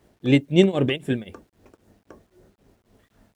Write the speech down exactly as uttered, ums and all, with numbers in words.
ل اتنين واربعين في المية.